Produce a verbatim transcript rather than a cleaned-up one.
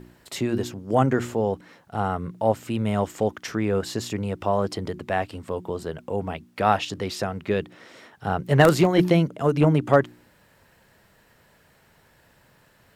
to this wonderful um, all-female folk trio. Sister Neapolitan did the backing vocals, and oh my gosh, did they sound good. Um, and that was the only thing, oh, the only part